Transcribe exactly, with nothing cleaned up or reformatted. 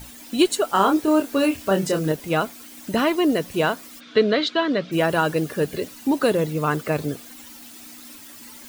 یہِ چھُ عام طور پٲٹھۍ پنچم نتیا، دھائیون نتیا تہٕ نشدا نتیا راگن خٲطرٕ مقرر یِوان کرنہٕ۔